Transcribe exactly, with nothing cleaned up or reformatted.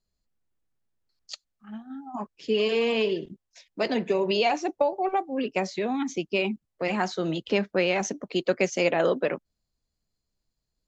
Ah, ok. Bueno, yo vi hace poco la publicación, así que pues asumí que fue hace poquito que se graduó, pero